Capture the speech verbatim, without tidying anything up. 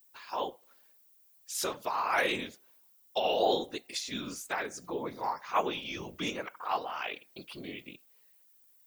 help survive all the issues that is going on? How are you being an ally in community?